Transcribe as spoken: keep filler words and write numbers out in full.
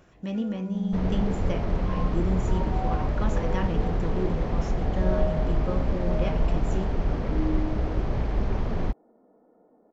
many many things that I didn't see before lah because I done an interview in hospital in people home then I can see